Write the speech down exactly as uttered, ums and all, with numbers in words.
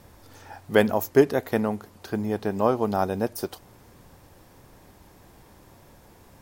wenn auf Bilderkennung trainierte neuronale Netze